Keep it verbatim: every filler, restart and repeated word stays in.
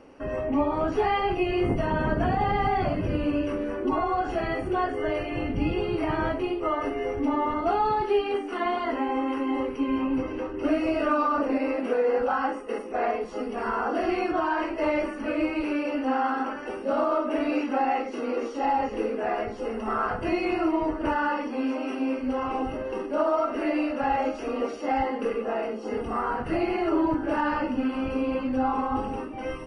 Може із далекі, може змерзли біля вікон, молоді смереки. Пироги вилазьте з печі, наливайтесь вина. Добрий вечір, щедрий вечір, мати Україно. Добрий вечір, щедрий вечір, мати Україно.